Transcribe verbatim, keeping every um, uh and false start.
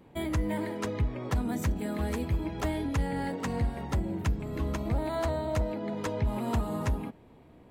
Kama sijawahi kupenda.